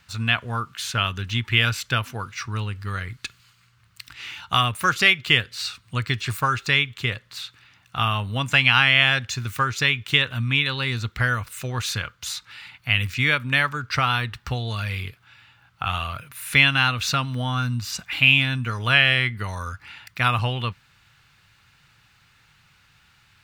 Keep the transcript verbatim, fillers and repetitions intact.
networks. Uh, the G P S stuff works really great. Uh, first aid kits. Look at your first aid kits. Uh, one thing I add to the first aid kit immediately is a pair of forceps. And if you have never tried to pull a uh, fin out of someone's hand or leg, or got a hold of